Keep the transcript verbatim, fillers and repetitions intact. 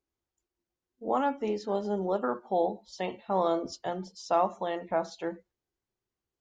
One of these was in Liverpool, Saint Helens and South Lancaster.